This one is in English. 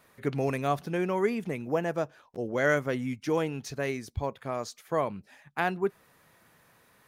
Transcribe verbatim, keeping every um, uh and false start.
Good morning, afternoon, or evening, whenever or wherever you join today's podcast from. And with